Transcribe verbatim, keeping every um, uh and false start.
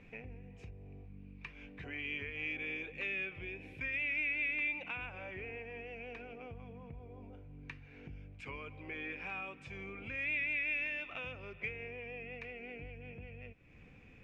Created everything I am, taught me how to live again.